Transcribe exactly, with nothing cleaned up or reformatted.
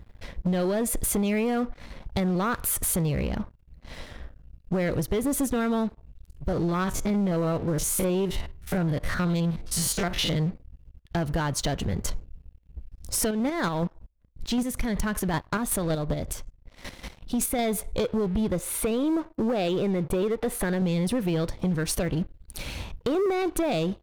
Noah's scenario and Lot's scenario, where it was business as normal, but Lot and Noah were saved from the coming destruction of God's judgment. So now, Jesus kind of talks about us a little bit. He says it will be the same way in the day that the Son of Man is revealed, in verse thirty. In that day,